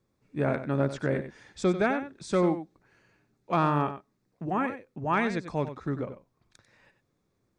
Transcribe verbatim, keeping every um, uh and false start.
Yeah, no, that's great. So that, so uh, why why is it called Krugo?